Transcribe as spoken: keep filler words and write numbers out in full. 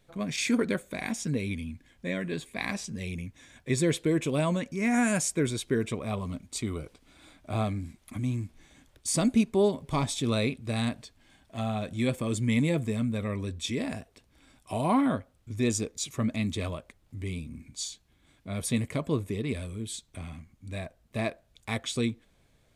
Come on, sure, they're fascinating. They are just fascinating. Is there a spiritual element? Yes, there's a spiritual element to it. Um, I mean, some people postulate that uh, U F Os, many of them that are legit, are visits from angelic beings. I've seen a couple of videos uh, that that actually